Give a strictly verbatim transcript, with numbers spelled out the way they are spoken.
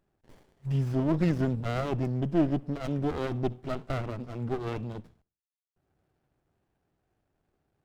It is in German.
Die Sori sind nahe den Mittelrippen angeordnet, Blattadern angeordnet.